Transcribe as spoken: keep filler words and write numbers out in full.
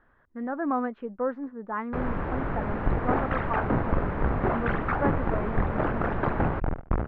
In another moment she had burst into the dining room of twenty-seven, sprung up her closet and was expressively